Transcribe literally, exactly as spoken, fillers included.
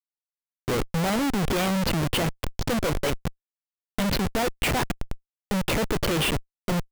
Men began to reject simple faith, and to write tract interpretation